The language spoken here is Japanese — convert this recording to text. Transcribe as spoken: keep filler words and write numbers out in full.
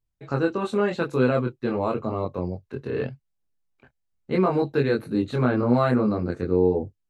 風通しのいいシャツを選ぶっていうのはあるかなと思ってて、今持ってるやつでいちまいノンアイロンなんだけど、